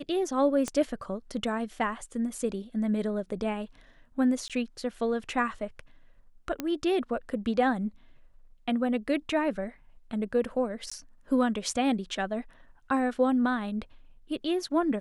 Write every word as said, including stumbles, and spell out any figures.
It is always difficult to drive fast in the city in the middle of the day, when the streets are full of traffic, but we did what could be done, and when a good driver and a good horse, who understand each other, are of one mind, it is wonderful